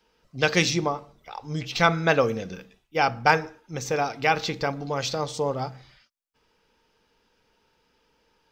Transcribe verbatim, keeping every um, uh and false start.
Nakajima ya, mükemmel oynadı. Ya ben mesela gerçekten bu maçtan sonra